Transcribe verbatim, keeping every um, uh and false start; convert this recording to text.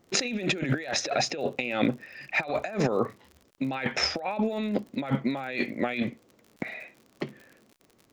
even to a degree, I, st- I still am. However, my problem, my my my